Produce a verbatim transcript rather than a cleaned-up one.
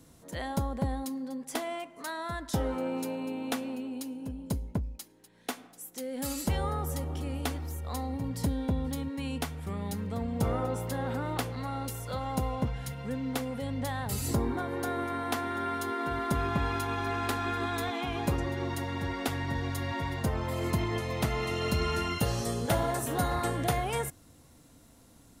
Tell them don't take my dream. Still music keeps on tuning me from the words that hurt my soul, removing that from my mind. Those long days